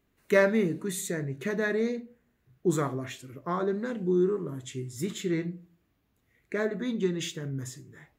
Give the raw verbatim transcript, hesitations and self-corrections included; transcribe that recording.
qəmi, qüssəni, kədəri uzaqlaşdırır. Alimlər buyururlar ki, zikrin qəlbin genişlənməsində,